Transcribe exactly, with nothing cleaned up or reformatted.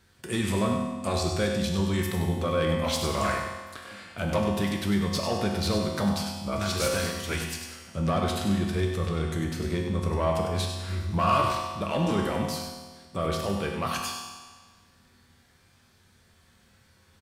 Even lang als de tijd die ze nodig heeft om rond haar eigen as te draaien. En dat betekent weer dat ze altijd dezelfde kant naar de ster richt. En daar is het gloeiend heet, daar kun je het vergeten dat er water is. Maar de andere kant, daar is het altijd nacht.